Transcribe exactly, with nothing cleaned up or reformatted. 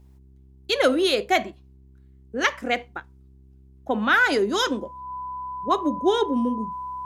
ina wi'e kadi Lac Retba ko maayo yoɗngo wabu goobu mu ngu